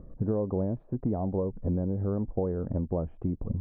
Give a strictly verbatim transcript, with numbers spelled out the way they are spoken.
The girl glanced at the envelope and then at her employer and blushed deeply.